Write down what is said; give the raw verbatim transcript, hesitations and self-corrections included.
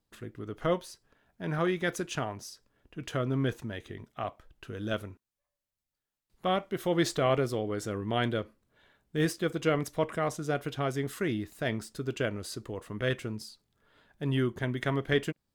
conflict with the popes, and how he gets a chance to turn the myth-making up to eleven. But before we start, as always, a reminder. The History of the Germans podcast is advertising free thanks to the generous support from patrons. And you can become a patron